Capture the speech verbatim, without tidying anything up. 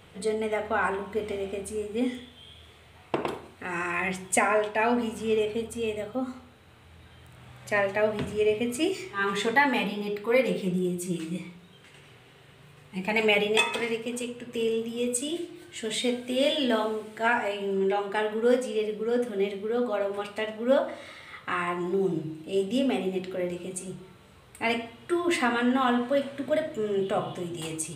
জন্য দেখো আলু কেটে রেখেছি এই যে, আর চালটাও ভিজিয়ে রেখেছি। এই দেখো চালটাও ভিজিয়ে রেখেছি, মাংসটা ম্যারিনেট করে রেখে দিয়েছি। এই যে এখানে ম্যারিনেট করে রেখেছি, একটু তেল দিয়েছি, সর্ষের তেল, লঙ্কা লঙ্কার গুঁড়ো, জিরের গুঁড়ো, ধনের গুঁড়ো, গরম মশলার গুঁড়ো আর নুন, এই দিয়ে ম্যারিনেট করে রেখেছি। আর একটু সামান্য অল্প একটু করে টক দই দিয়েছি।